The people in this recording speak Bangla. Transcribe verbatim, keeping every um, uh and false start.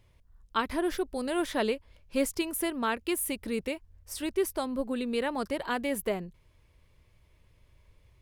আঠারোশো পনেরো সালে হেস্টিংসের মার্কিস সিক্রিতে স্মৃতিস্তম্ভগুলি মেরামতের আদেশ দেন।